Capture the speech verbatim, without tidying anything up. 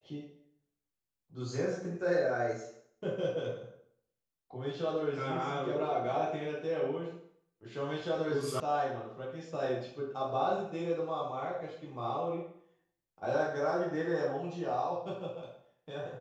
Que duzentos e trinta reais. Com ventiladorzinho, assim, Cara, quebra o- galho, tem ele até hoje. Eu chamo ventiladorzinho usar. Stey, mano. Frankenstein. Tipo, a base dele é de uma marca, acho que Mauri. Aí a grade dele é mundial.